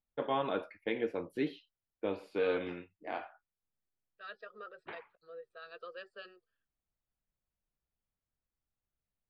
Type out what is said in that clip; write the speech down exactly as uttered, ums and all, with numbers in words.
Azkaban als Gefängnis an sich, das, ähm, ja, Da hatte ich auch immer Respekt, vor, muss ich sagen. Also auch selbst wenn